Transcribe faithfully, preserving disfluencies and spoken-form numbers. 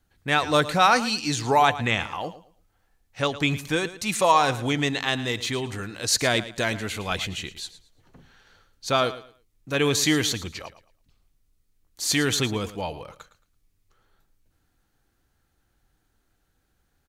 Now, Lokahi is right now helping thirty-five women and their children escape dangerous relationships. So, they do a seriously good job. Seriously worthwhile work.